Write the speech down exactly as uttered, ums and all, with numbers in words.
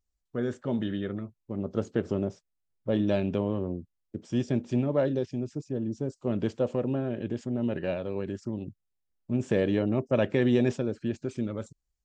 puedes convivir, ¿no? Con otras personas bailando. Pues dicen, si no bailas, si no socializas con, de esta forma, eres un amargado o eres un, un serio, ¿no? ¿Para qué vienes a las fiestas si no vas?